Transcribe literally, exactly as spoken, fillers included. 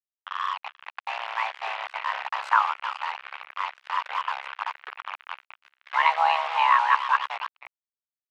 Wanna go in there?